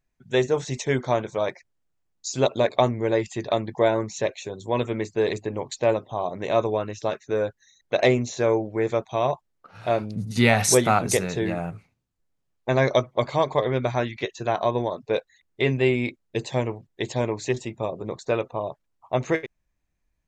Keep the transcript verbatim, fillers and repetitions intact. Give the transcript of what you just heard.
there's obviously two kind of like sl- like unrelated underground sections. One of them is the is the Noxtella part, and the other one is like the the Ainsel River part, um, Yes, where you can that's get it. to. Yeah. And I, I I can't quite remember how you get to that other one, but in the Eternal Eternal City part, the Noxtella part, I'm pretty